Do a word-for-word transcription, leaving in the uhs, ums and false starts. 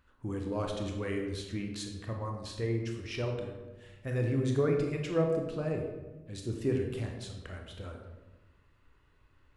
who had lost his way in the streets and come on the stage for shelter, and that he was going to interrupt the play, as the theater can sometimes do.